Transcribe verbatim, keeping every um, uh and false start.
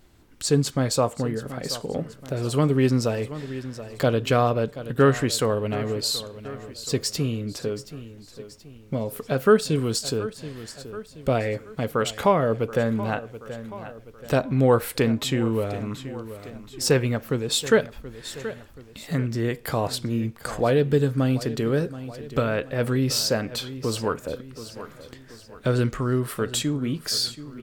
since my sophomore since year of high school. That was one of the reasons I got a job at a grocery store when I was sixteen to, well, at first it was to buy my first car, but then that that morphed into um, saving up for this trip. And it cost me quite a bit of money to do it, but every cent was worth it. I was in Peru for two weeks,